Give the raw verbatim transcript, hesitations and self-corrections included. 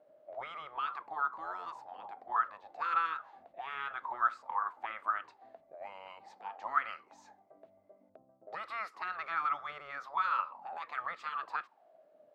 weedy Montipora corals, Montipora digitata, and of course our favorite, the Spongiortes. Digis tend to get a little weedy as well, and that can reach out and touch